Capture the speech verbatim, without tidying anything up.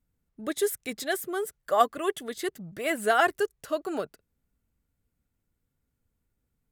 بہٕ چھس کچنس منٛز کاکروچ وٕچھتھ بیزار تہٕ تھوٚکمُت۔